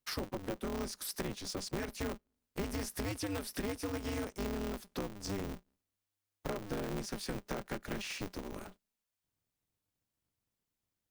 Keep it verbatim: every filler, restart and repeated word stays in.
Шу подготовилась к встрече со смертью и действительно встретила ее именно в тот день. Правда, не совсем так, как рассчитывала.